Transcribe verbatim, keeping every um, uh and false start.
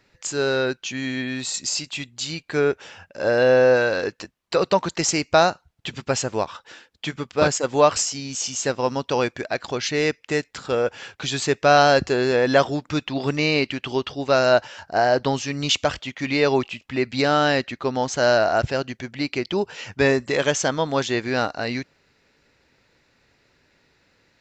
euh, tu, si si tu te dis que euh, t- tant tant que tu n'essayes pas, tu peux pas savoir. Tu peux pas Ouais. savoir si, si ça vraiment t'aurait pu accrocher. Peut-être euh, que je sais pas, te- la roue peut tourner et tu te retrouves à- à- dans une niche particulière où tu te plais bien et tu commences à, à faire du public et tout. Ben, d- récemment, moi j'ai vu un, un